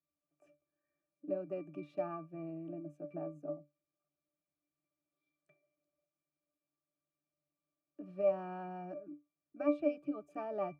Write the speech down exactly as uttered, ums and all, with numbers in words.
לעודד גישה ולנסות לעזור. ומה שהייתי רוצה